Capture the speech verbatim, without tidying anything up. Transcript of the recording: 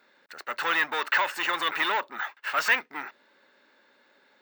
Das Patrouillenboot kauft sich unseren Piloten. Versenken!